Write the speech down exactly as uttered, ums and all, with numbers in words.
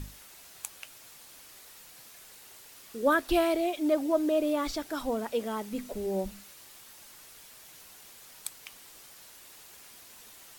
Wa kere niguo mĩĩrĩ ya Shakahola ĩgathikwo.